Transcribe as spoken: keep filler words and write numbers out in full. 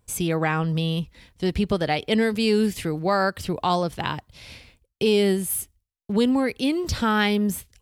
see around me, through the people that I interview, through work, through all of that, is when we're in times